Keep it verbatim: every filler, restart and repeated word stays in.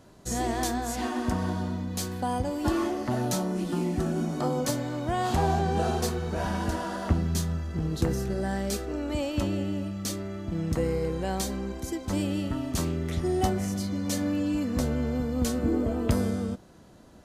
Follow you, follow you all around, all around. Just like me, they long to be close to you.